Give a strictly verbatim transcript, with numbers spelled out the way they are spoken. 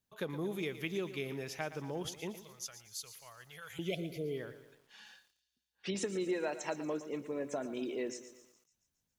a movie, a video game that's had the most influence on you so far in your young career? Piece of media that's had the most influence on me is